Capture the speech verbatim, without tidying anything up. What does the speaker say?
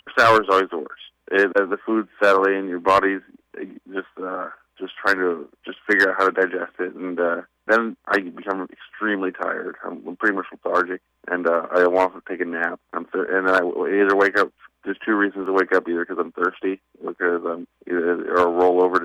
sour is always the worst. It, the food's settling, your body's just uh, just trying to just figure out how to digest it, and uh, then I become extremely tired. I'm pretty much lethargic, and uh, I want to take a nap. I'm th- and then I either wake up. There's two reasons to wake up: either because I'm thirsty, or because I'm either, or roll over to